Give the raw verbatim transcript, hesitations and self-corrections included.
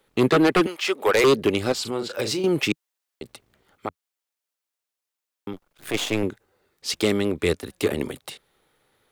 انٹرنیٹن چھِ گۄڈَے دُنیاہَس منٛز عظیٖم چیٖز فِشنگ سکیمنگ بیترِ تہِ أنۍ مٕتۍ